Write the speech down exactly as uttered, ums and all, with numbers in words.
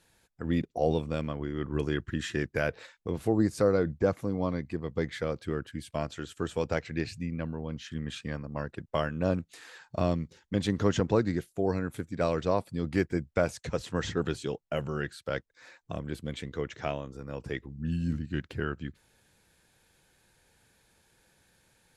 I read all of them, and we would really appreciate that. But before we get started, I definitely want to give a big shout out to our two sponsors. First of all, Doctor Dish, the number one shooting machine on the market, bar none. Um, mention Coach Unplugged, you get four hundred fifty dollars off, and you'll get the best customer service you'll ever expect. Um, just mention Coach Collins, and they'll take really good care of you.